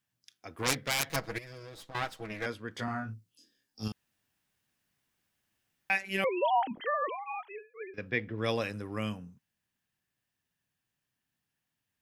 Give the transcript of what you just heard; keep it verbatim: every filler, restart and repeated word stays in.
a great backup at either of those spots when he does return. Um, you know, the big gorilla in the room.